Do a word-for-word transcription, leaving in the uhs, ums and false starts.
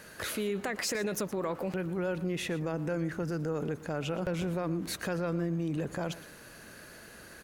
Krwi tak średnio co pół roku. Regularnie się badam i chodzę do lekarza. Zażywam wskazane mi lekarstwa.